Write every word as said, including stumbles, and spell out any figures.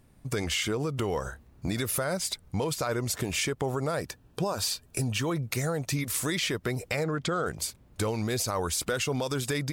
Something she'll adore. Need it fast? Most items can ship overnight. Plus, enjoy guaranteed free shipping and returns. Don't miss our special Mother's Day deal.